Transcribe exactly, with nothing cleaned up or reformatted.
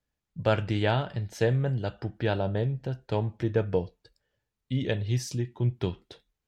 Bardigl ensemen la pupialamenta ton pli dabot, ir en hisli cun tut.